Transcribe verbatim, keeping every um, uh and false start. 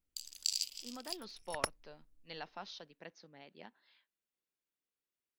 Il modello Sport, nella fascia di prezzo media